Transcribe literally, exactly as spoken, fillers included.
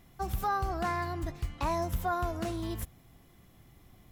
L for lamb, L for leaf.